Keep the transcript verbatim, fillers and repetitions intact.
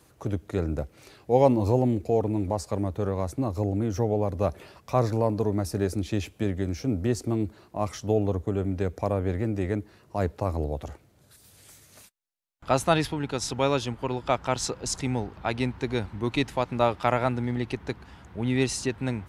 күдік келінді. Оған ғылым қорының басқарма төрағасына ғылыми жобаларды қаржыландыру мәселесін шешіп берген үшін бес мың ақш доллары көлемінде пара берген деген айып тағылып отыр. Қазақстан Республикасы сыбайлас жемқорлыққа қарсы іс-қимыл агенттігі Бөкетов атындағы Қарағанды мемлекеттік университетінің